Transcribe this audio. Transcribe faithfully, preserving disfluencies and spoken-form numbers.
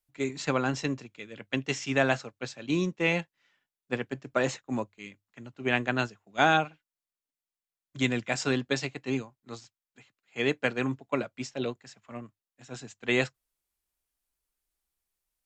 que se balance entre que de repente sí da la sorpresa al Inter, de repente parece como que, que no tuvieran ganas de jugar. Y en el caso del P S G, te digo, los dejé de perder un poco la pista luego que se fueron esas estrellas.